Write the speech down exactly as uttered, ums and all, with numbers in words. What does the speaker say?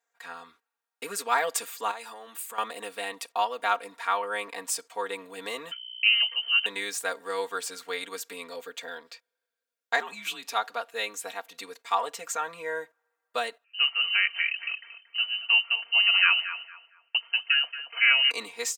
Um, it was wild to fly home from an event all about empowering and supporting women. The news that Roe versus Wade was being overturned. I don't usually talk about things that have to do with politics on here, but in history,